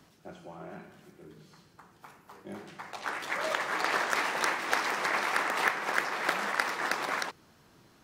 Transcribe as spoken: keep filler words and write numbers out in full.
That's why I asked, because, yeah.